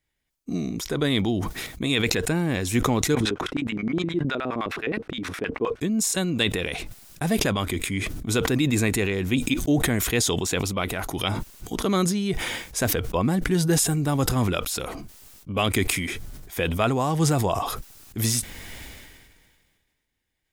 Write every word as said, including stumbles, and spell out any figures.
Hum, c'était bien beau, mais avec le temps, ce vieux compte-là vous a coûté des milliers de dollars en frais, puis vous ne faites pas une scène d'intérêt. Avec la banque Q, vous obtenez des intérêts élevés et aucun frais sur vos services bancaires courants. Autrement dit, ça fait pas mal plus de scènes dans votre enveloppe, ça. Banque Q, faites valoir vos avoirs. Visitez